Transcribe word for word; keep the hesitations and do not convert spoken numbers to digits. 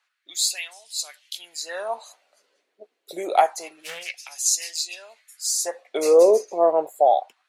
Plus séance à quinze heures, plus atelier à seize heures, sept euros par enfant.